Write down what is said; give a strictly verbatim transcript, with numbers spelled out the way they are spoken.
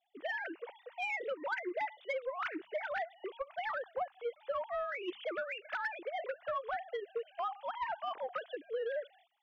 And the one that they were Phyllis, Phyllis was this silvery, shimmery kind, and with the lenses which fall flat off a whole bunch of glitter.